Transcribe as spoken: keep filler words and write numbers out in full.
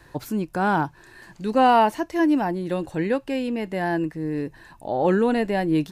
없으니까 누가 사퇴하니 아니 이런 권력 게임에 대한 그 언론에 대한 얘기